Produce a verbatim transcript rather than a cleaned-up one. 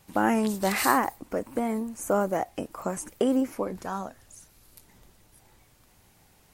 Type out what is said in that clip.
buying the hat, but then saw that it cost eighty-four dollars.